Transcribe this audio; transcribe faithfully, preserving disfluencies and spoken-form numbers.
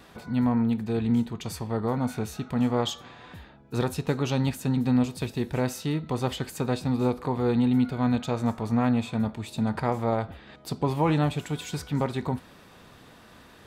Nie mam nigdy limitu czasowego na sesji, ponieważ z racji tego, że nie chcę nigdy narzucać tej presji, bo zawsze chcę dać ten dodatkowy, nielimitowany czas na poznanie się, na pójście na kawę, co pozwoli nam się czuć wszystkim bardziej komfortowo.